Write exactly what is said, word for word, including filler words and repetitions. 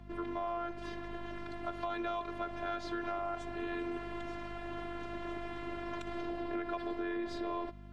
Vermont. I find out if I pass or not in in a couple days, so